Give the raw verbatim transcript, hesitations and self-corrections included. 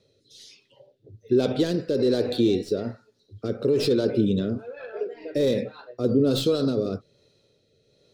La pianta della chiesa, a croce latina, è ad una sola navata.